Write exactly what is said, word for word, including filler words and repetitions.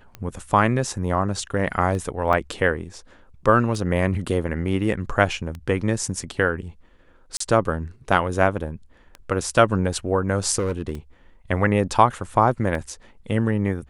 with a fineness in the honest gray eyes that were like Carrie's. Byrne was a man who gave an immediate impression of bigness and security. Stubborn, that was evident, but his stubbornness wore no solidity, and when he had talked for five minutes, Amory knew that